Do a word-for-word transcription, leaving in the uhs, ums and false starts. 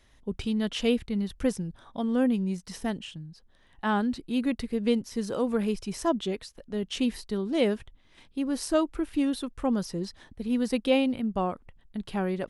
Otina chafed in his prison on learning these dissensions, and, eager to convince his over-hasty subjects that their chief still lived, he was so profuse of promises that he was again embarked and carried up